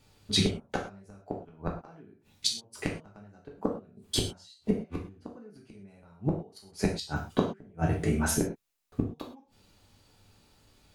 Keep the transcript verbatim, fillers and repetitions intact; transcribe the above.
次元高根沢工場がある下野の高根沢というところに来まして、そこで宇津救命丸を操船したというふうに言われています。